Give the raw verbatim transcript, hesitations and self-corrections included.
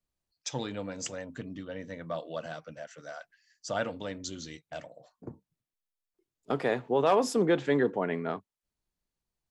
totally no man's land, couldn't do anything about what happened after that. So I don't blame Zuzi at all. Okay, well, that was some good finger pointing, though.